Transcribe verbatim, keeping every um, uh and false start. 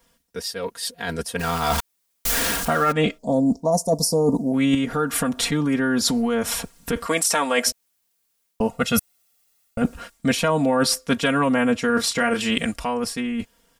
the Silks and the Tunaha. Hi, Rodney. On last episode, we heard from two leaders with the Queenstown Lakes, which is Michelle Morse, the General Manager of Strategy and Policy